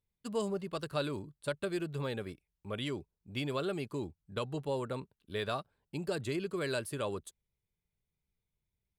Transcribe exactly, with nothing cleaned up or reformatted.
నగదు బహుమతి పథకాలు చట్టవిరుద్ధమైనవి మరియు దీనివల్ల మీకు డబ్బు పోవడం లేదా ఇంకా జైలుకు వెళ్లాల్సి రావొచ్చు.